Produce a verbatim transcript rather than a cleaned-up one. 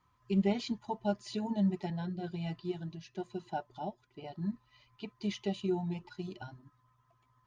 In welchen Proportionen miteinander reagierende Stoffe verbraucht werden, gibt die Stöchiometrie an.